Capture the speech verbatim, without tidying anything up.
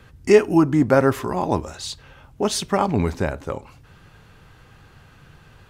It would be better for all of us. What's the problem with that, though?